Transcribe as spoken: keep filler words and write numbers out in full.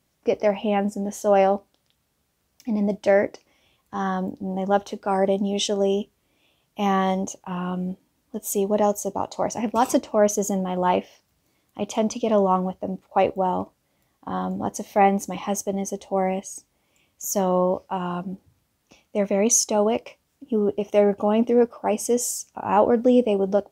get their hands in the soil and in the dirt. Um, and they love to garden usually. And um, let's see, what else about Taurus? I have lots of Tauruses in my life. I tend to get along with them quite well. Um, lots of friends. My husband is a Taurus. So um, they're very stoic. You, if they were going through a crisis outwardly, they would look